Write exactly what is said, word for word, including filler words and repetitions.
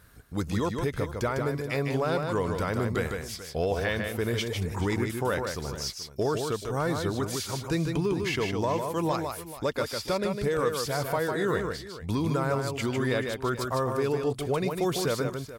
With, With your, your pick, pick of diamond, diamond and lab-grown diamond, diamond bands, bands, all hand-finished and, and graded for excellence. Or surprise her with something blue she'll love for life, like a stunning pair of sapphire earrings. Blue Nile's jewelry experts are available twenty-four seven